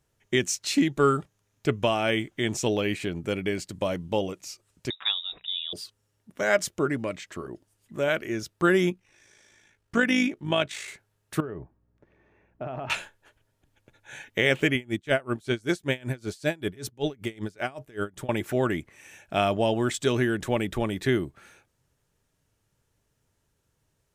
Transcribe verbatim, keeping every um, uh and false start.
It's cheaper to buy insulation than it is to buy bullets to kill. That's pretty much true. That is pretty, pretty much true. Uh, Anthony in the chat room says, this man has ascended. His bullet game is out there in twenty forty uh, while we're still here in twenty twenty-two.